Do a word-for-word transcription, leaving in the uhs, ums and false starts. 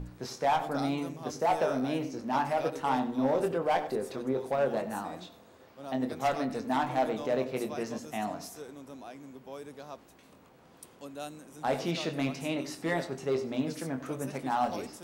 The staff, remain, the staff that remains does not have the time nor the directive to reacquire that knowledge, and the department does not have a dedicated business analyst. I T should maintain experience with today's mainstream improvement technologies.